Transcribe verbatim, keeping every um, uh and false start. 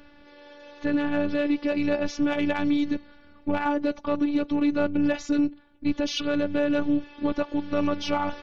تناهى ذلك إلى أسماع العميد، وعادت قضية رضا بن الحسن لتشغل باله وتقض مضجعه.